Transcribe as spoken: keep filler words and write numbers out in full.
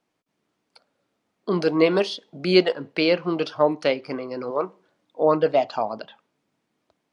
Undernimmers biede in pear hûndert hantekeningen oan oan de wethâlder.